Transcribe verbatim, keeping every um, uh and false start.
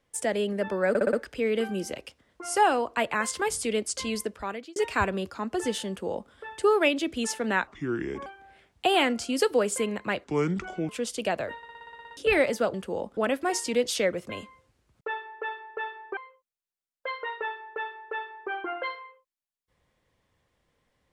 studying the Baroque period of music. So, I asked my students to use the Prodigy's Academy composition tool to arrange a piece from that period, and to use a voicing that might blend cultures together. Here is what tool one of my students shared with me.